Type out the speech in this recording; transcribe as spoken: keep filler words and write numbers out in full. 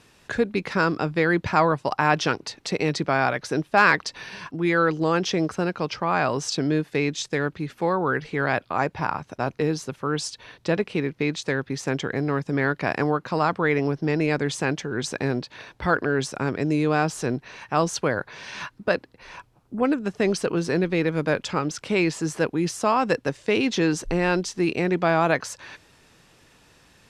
could become a very powerful adjunct to antibiotics. In fact, we are launching clinical trials to move phage therapy forward here at I PATH. That is the first dedicated phage therapy center in North America, and we're collaborating with many other centers and partners um, in the U S and elsewhere. But one of the things that was innovative about Tom's case is that we saw that the phages and the antibiotics